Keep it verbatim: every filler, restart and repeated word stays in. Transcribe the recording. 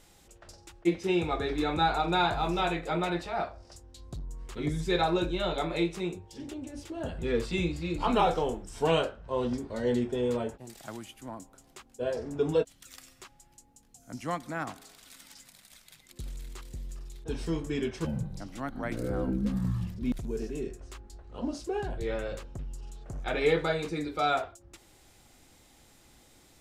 eighteen, my baby. I'm not. I'm not. I'm not. A, I'm not a child. You said I look young. I'm eighteen. She can get smacked. Yeah, she. she, she I'm not gonna front on you or anything like. I was drunk. That them let. I'm drunk now. The truth be the truth. I'm drunk right now. Be what it is. I'm a smack. Yeah. Out of everybody in Texas Five,